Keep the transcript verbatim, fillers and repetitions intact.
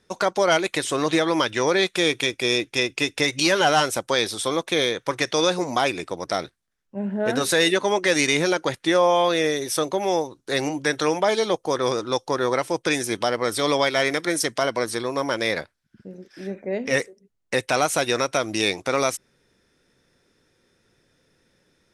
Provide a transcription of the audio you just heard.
Los caporales, que son los diablos mayores que, que, que, que, que, que guían la danza, pues, son los que, porque todo es un baile como tal. Ajá. Entonces ellos como que dirigen la cuestión, eh, son como en un- dentro de un baile los, coreo- los coreógrafos principales, por decirlo, los bailarines principales, por decirlo de una manera. ¿Y, y qué? Eh, Está la Sayona también, pero la